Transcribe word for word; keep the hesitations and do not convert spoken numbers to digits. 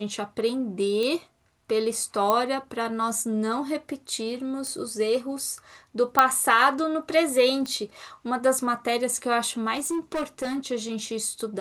gente aprender pela história para nós não repetirmos os erros do passado no presente. Uma das matérias que eu acho mais importante a gente estudar